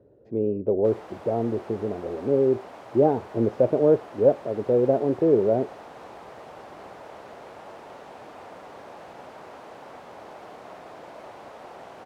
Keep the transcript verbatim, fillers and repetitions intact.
me the worst dumb decision I've ever made. Yeah, and the second worst, yep, I can tell you that one too, right?